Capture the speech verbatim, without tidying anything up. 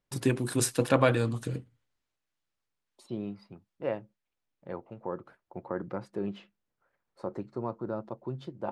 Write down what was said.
do tempo que você tá trabalhando, cara. Sim, sim. É, é, eu concordo, cara. Concordo bastante. Só tem que tomar cuidado com a quantidade